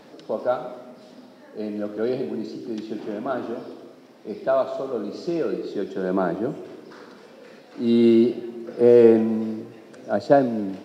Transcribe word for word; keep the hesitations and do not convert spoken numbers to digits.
Acá, en lo que hoy es el municipio dieciocho de mayo, estaba solo Liceo dieciocho de mayo, y en, allá en